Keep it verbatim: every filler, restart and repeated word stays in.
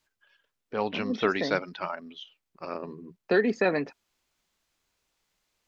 Belgium thirty-seven times. Um, thirty-seven times.